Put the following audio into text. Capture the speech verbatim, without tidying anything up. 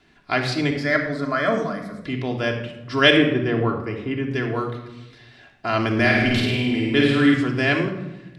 I've seen examples in my own life of people that dreaded their work. They hated their work, um, and that became a misery for them.